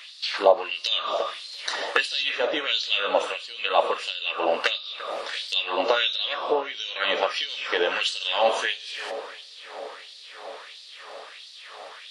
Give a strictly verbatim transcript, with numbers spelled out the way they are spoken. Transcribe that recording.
la voluntad. Esta iniciativa es la demostración de la fuerza de la voluntad, la voluntad de trabajo y de organización que demuestra la ONCE